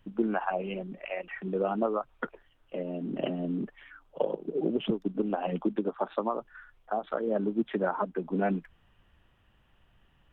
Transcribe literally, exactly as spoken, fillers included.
gudbin lahaayeen xildhibaanada oo ugu soo gudbin lahaayeen guddiga farsamada taas ayaa lagu jiraa hadda gunaanid